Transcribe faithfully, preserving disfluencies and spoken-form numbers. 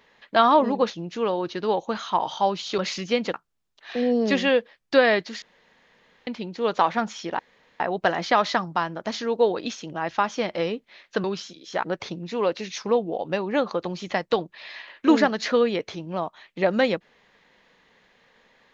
然后如果嗯停住了，我觉得我会好好休时间整，就嗯是对，就是停住了。早上起来，哎，我本来是要上班的，但是如果我一醒来发现，哎，怎么休息一下，那停住了，就是除了我没有任何东西在动，路上嗯。的车也停了，人们也